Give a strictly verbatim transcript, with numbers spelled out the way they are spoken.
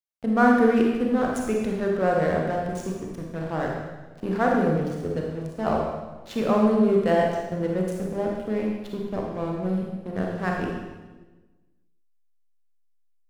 And Marguerite could not speak to her brother about the secrets of her heart. She hardly understood them herself. She only knew that, in the midst of luxury, she felt lonely and unhappy.